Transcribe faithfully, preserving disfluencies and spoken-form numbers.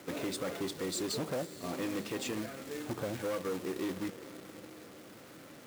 a case-by-case basis. Okay. Uh, in the kitchen. Okay. However, it, it, we